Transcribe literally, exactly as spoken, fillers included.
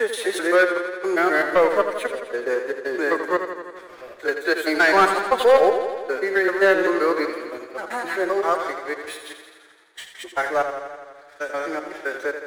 Like